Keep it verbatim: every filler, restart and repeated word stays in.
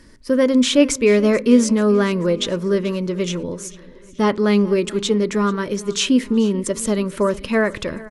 So that in Shakespeare there is no language of living individuals, that language which in the drama is the chief means of setting forth character.